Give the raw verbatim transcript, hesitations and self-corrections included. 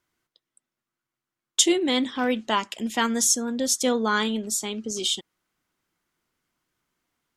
Two men hurried back and found the cylinder still lying in the same position.